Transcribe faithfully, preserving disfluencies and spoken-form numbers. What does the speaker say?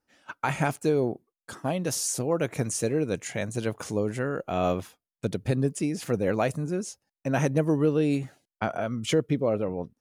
I have to kind of sort of consider the transitive closure of the dependencies for their licenses. And I had never really, I, I'm sure people are there, well,